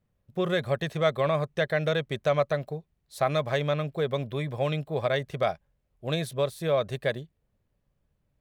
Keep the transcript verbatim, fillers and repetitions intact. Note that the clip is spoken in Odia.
କାନପୁରରେ ଘଟିଥିବା ଗଣହତ୍ୟାକାଣ୍ଡରେ ପିତାମାତାଙ୍କୁ, ସାନଭାଇମାନଙ୍କୁ ଏବଂ ଦୁଇ ଭଉଣୀଙ୍କୁ ହରାଇଥିବା ଉଣେଇଶ ବର୍ଷୀୟ ଅଧିକାରୀ